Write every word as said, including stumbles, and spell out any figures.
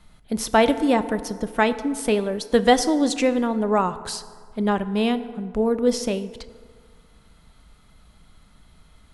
In spite of the efforts of the frightened sailors, the vessel was driven on the rocks, and not a man on board was saved.